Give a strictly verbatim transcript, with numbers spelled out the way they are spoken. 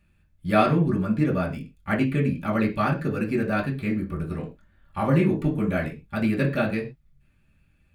யாரோ ஒரு மந்திரவாதி அடிக்கடி அவளை பார்க்க வருகிறதாக கேள்விப்படுகிறோம். அவளே ஒப்புக் கொண்டாளே, அது எதற்காக?